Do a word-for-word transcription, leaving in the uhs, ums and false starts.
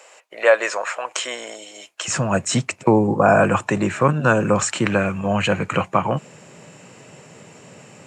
Il y a les enfants qui, qui sont addicts au, à leur téléphone lorsqu'ils mangent avec leurs parents.